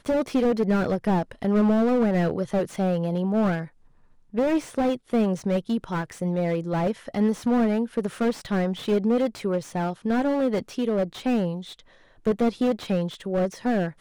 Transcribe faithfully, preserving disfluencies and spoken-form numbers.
Still Tito did not look up, and Romola went out without saying any more. Very slight things make epochs in married life, and this morning, for the first time, she admitted to herself not only that Tito had changed, but that he had changed towards her.